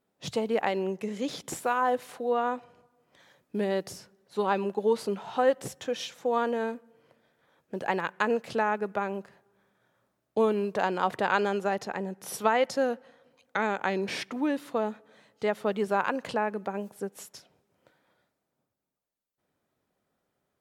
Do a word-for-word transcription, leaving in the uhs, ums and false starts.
Stell dir einen Gerichtssaal vor mit so einem großen Holztisch vorne, mit einer Anklagebank und dann auf der anderen Seite eine zweite, äh, einen Stuhl, vor, der vor dieser Anklagebank sitzt.